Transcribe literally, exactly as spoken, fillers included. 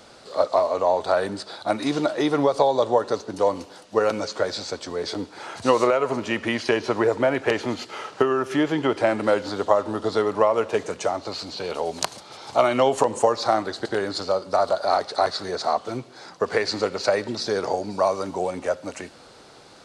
at, at all times. And even even with all that work that's been done, we're in this crisis situation. You know, the letter from the G P states that we have many patients who are refusing to attend emergency department because they would rather take their chances and stay at home. And I know from first-hand experiences that that actually is happening, where patients are deciding to stay at home rather than go and get the treatment.